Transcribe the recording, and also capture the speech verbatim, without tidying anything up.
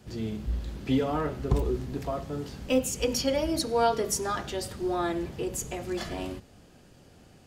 The P R department? It's in today's world, it's not just one, it's everything.